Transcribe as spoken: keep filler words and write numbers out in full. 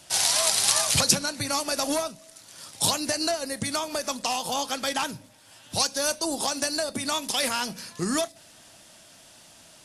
เพราะฉะนั้นพี่น้องไม่ต้องห่วงคอนเทนเนอร์นี่พี่น้องไม่ต้องต่อคอกันไปดันพอเจอตู้คอนเทนเนอร์พี่น้องถอยห่างรถ